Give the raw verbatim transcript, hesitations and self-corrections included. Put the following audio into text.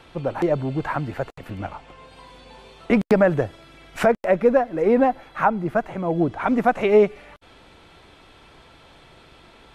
اتفضل الحقيقه بوجود حمدي فتحي في الملعب. ايه الجمال ده؟ فجاه كده لقينا حمدي فتحي موجود. حمدي فتحي ايه؟